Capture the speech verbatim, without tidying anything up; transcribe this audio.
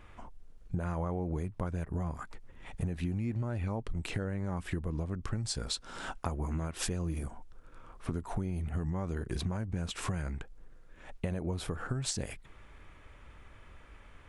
Now I will wait by that rock, and if you need my help in carrying off your beloved princess, I will not fail you. For the queen, her mother, is my best friend, and it was for her sake